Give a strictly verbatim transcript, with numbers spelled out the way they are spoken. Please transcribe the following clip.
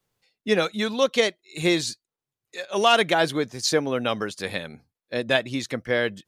You know, you look at his, a lot of guys with similar numbers to him uh, that he's compared